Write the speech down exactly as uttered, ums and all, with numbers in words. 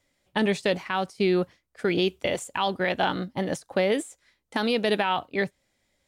understood how to create this algorithm and this quiz. Tell me a bit about your